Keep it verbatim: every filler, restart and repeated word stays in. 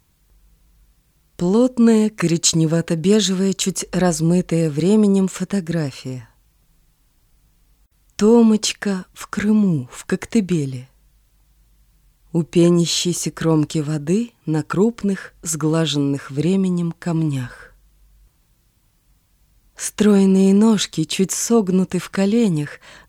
Плотная, коричневато-бежевая, чуть размытая временем фотография. Томочка в Крыму, в Коктебеле. У пенящейся кромки воды на крупных, сглаженных временем камнях. Стройные ножки чуть согнуты в коленях,